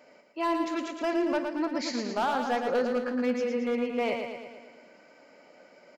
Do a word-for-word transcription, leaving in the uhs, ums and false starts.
Yani çocukların bakımı dışında özellikle öz bakım becerileriyle